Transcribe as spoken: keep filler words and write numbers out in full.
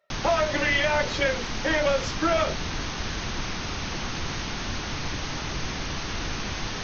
Hungry action, he must sprint.